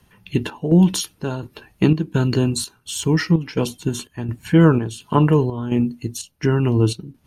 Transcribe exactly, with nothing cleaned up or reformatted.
It holds that independence, social justice and fairness underlie its journalism.